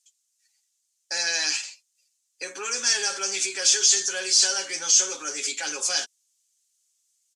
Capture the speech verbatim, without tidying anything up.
Eh, el problema de la planificación centralizada es que no solo planificás la oferta,